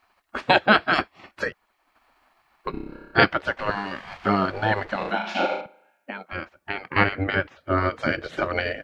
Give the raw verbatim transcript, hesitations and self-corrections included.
I particularly uh, name convention in, in my mid uh, to age seventy.